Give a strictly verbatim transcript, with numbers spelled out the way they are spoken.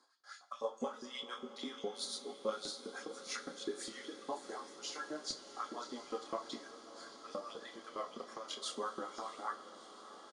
Um, one of the no-deals was the health insurance. If you didn't have health insurance, I wasn't able to talk to you. Uh, I think about the projects where how